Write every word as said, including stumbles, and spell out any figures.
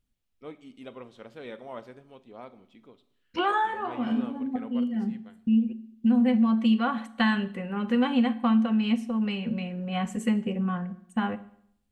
No, y, y la profesora se veía como a veces desmotivada, como chicos, ¿por qué no me Claro, eso ayudan? ¿Por qué no desmotiva, participan? sí, nos desmotiva bastante, no te imaginas cuánto a mí eso me, me, me hace sentir mal, ¿sabes?